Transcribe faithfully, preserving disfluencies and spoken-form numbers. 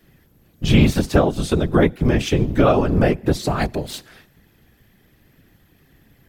Jesus tells us in the Great Commission, go and make disciples.